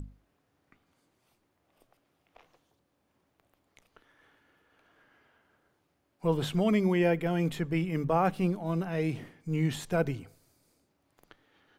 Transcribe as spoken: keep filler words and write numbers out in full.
Well, this morning we are going to be embarking on a new study.